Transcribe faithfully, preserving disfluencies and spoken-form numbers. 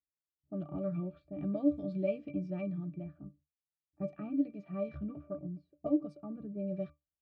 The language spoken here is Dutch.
van de Allerhoogste en mogen we ons leven in zijn hand leggen. Uiteindelijk is hij genoeg voor ons, ook als andere dingen weg